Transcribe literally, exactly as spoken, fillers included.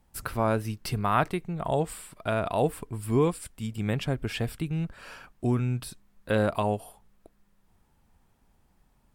quasi Thematiken auf, äh, aufwirft, die die Menschheit beschäftigen und äh, auch